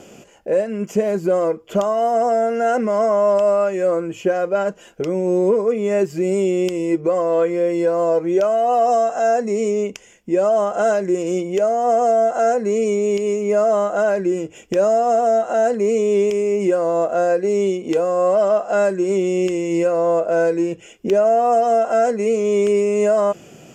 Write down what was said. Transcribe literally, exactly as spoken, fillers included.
انتظار تا نمایان شود روی زیبای یار. یا علی یا علی یا علی یا علی یا علی یا علی یا علی یا علی یا علی یا